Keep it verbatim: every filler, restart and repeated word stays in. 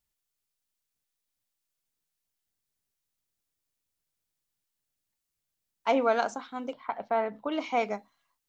ايوه، لا صح، عندك حق فعلا في كل حاجه.